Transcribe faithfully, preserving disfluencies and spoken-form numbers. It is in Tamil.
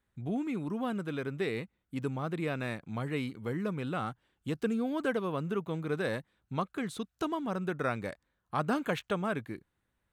பூமி உருவானதுல இருந்தே இது மாதிரியான மழை, வெள்ளம் எல்லாம் எத்தனையோ தடவ வந்திருக்குங்கிறத மக்கள் சுத்தமா மறந்துடுறாங்க, அதான் கஷ்டமா இருக்கு.